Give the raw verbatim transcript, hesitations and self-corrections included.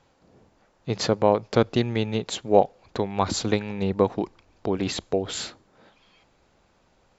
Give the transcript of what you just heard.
It's about thirteen minutes' Walk to Marsiling Neighbourhood Police Post